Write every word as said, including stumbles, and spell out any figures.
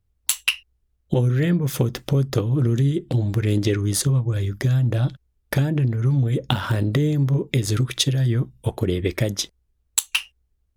Orurembo Fort Portal ruri omu burengero bw'eizooba bwa Uganda kandi ni rumwe aha ndembo ezirikukirayo okureebeka gye.